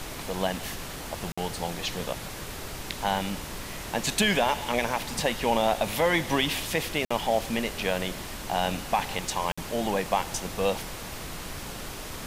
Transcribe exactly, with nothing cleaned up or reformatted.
the length of the world's longest river. Um, and to do that, I'm going to have to take you on a, a very brief fifteen and a half minute journey um, back in time, all the way back to the birth